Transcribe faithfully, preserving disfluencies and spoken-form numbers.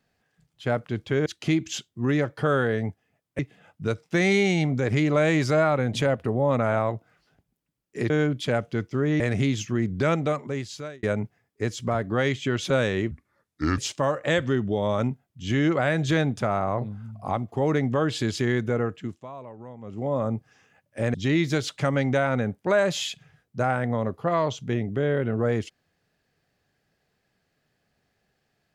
chapter two keeps reoccurring. The theme that he lays out in chapter one, Al, is chapter three, and he's redundantly saying, it's by grace you're saved. It's for everyone, Jew and Gentile. Mm-hmm. I'm quoting verses here that are to follow Romans one. And Jesus coming down in flesh, dying on a cross, being buried and raised.